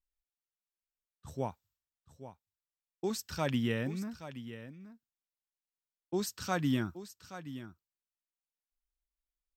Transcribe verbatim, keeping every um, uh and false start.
trois, trois. Australienne, australienne. Australien, australien.